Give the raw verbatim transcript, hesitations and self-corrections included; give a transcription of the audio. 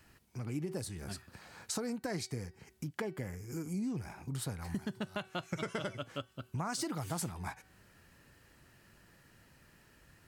なんか入れたりするじゃないですか、はい、それに対して一回一回言うな、うるさいなお前回してる感出すなお前。